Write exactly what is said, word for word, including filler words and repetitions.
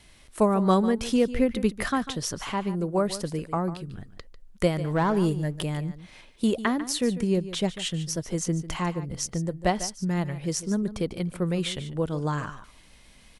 For a moment he appeared to be conscious of having the worst of the argument. Then, rallying again, he answered the objections of his antagonist in the best manner his limited information would allow.